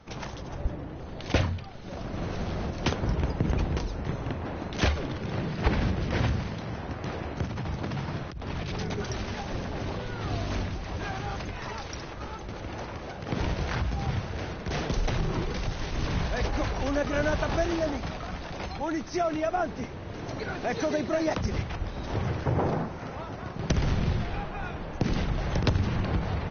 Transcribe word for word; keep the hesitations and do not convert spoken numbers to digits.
Una granata per il nemico! Munizioni, avanti! Ecco dei proiettili!